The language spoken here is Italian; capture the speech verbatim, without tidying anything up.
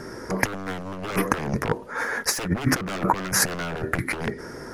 Nel miglior tempo, seguito dal connazionale Piquet.